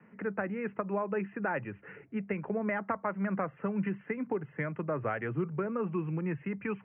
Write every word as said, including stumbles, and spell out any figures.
Secretaria Estadual das Cidades e tem como meta a pavimentação de cem por cento das áreas urbanas dos municípios